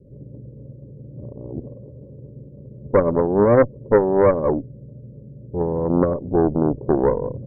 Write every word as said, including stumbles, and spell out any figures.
Para left to right, and not go me to right.